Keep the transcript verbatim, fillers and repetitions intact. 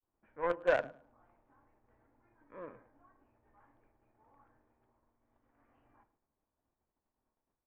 Smells good. Mm.